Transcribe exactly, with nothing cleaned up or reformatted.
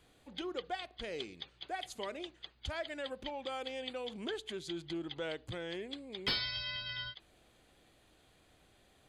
Due to back pain. That's funny. Tiger never pulled out any of those mistresses due to back pain.